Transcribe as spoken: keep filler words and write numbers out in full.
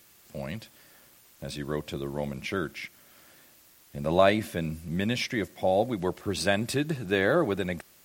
point, as he wrote to the Roman church. In the life and ministry of Paul, we were presented there with an